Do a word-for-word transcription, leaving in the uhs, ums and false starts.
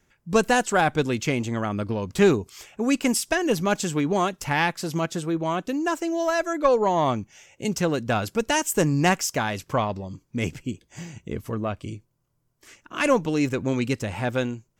But that's rapidly changing around the globe, too. We can spend as much as we want, tax as much as we want, and nothing will ever go wrong until it does. But that's the next guy's problem, maybe, if we're lucky. I don't believe that when we get to heaven,